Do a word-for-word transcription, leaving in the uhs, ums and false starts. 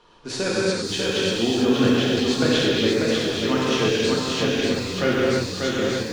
The servants of the churches of all denominations, especially of the churches, try to show progress, progress, progress.